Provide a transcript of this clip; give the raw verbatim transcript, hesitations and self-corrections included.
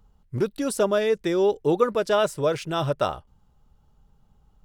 મૃત્યુ સમયે તેઓ ઓગણપચાસ વર્ષના હતા.